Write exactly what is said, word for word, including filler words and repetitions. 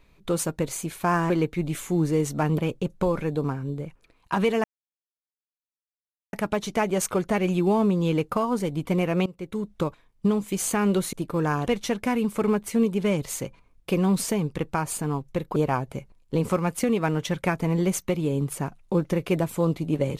sapersi fare quelle più diffuse, sbandere e porre domande, avere la capacità di ascoltare gli uomini e le cose, di tenere a mente tutto, non fissandosi particolare, per cercare informazioni diverse, che non sempre passano per querate. Le informazioni vanno cercate nell'esperienza, oltre che da fonti diverse.